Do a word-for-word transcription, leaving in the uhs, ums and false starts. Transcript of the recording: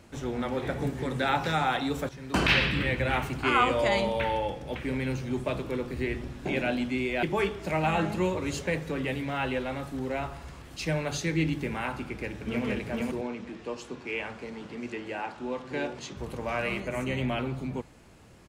Una volta concordata, io facendo copertine grafiche ah, okay. ho, ho più o meno sviluppato quello che era l'idea. E poi tra l'altro rispetto agli animali e alla natura c'è una serie di tematiche che riprendiamo nelle canzoni piuttosto che anche nei temi degli artwork. Si può trovare per ogni animale un comportamento